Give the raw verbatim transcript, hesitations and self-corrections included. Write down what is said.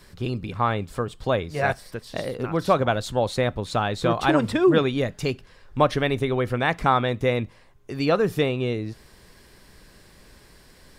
game behind first place. Yeah, that's, that's just uh, we're talking about a small sample size, so I don't two. really yeah take much of anything away from that comment. And the other thing is,